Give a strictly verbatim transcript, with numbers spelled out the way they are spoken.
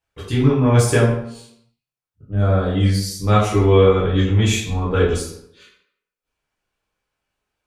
спортивным новостям из нашего ежемесячного дайджеста.